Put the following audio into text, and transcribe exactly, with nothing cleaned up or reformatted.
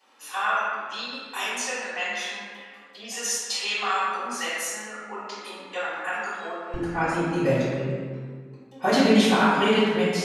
fragen, wie einzelne Menschen dieses Thema umsetzen und in ihren Angeboten quasi in die Welt bringen. Heute bin ich verabredet mit